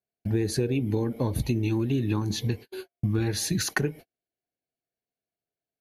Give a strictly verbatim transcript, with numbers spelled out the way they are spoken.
Advisory board of the newly launched VerseScript